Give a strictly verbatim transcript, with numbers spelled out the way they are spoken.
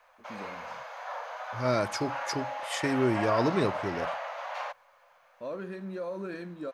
Güzel. Ha çok çok şey böyle yağlı mı yapıyorlar? Abi hem yağlı hem yağ